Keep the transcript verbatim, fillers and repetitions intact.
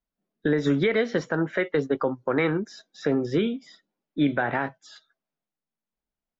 Les ulleres estan fetes de components senzills i barats.